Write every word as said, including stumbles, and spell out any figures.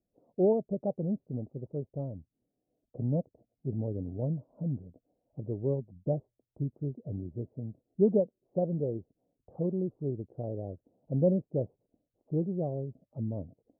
or pick up an instrument for the first time. Connect with more than one hundred of the world's best teachers and musicians. You'll get seven days totally free to try it out, and then it's just thirty dollars a month